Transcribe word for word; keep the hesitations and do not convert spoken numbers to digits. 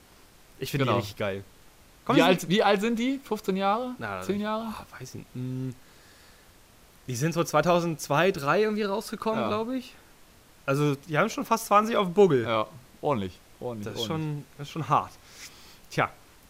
Ich finde genau. die richtig geil. Komm, wie, alt, wie alt sind die? fünfzehn Jahre? Na, zehn Jahre? Oh, weiß ich nicht. Die sind so zweitausendzwei, zweitausenddrei irgendwie rausgekommen, ja. glaube ich. Also, die haben schon fast zwanzig auf dem Buckel. Ja, ordentlich. ordentlich das, ist ordentlich. Schon, das ist schon hart. Tja,